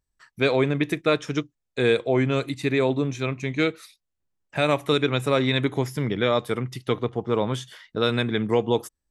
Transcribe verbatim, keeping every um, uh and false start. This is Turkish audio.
Ve oyunun bir tık daha çocuk e, oyunu içeriği olduğunu düşünüyorum. Çünkü her haftada bir mesela yeni bir kostüm geliyor. Atıyorum TikTok'ta popüler olmuş ya da ne bileyim Roblox